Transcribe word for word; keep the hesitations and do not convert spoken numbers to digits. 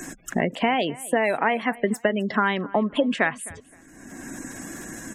Okay, so I have been spending time on Pinterest.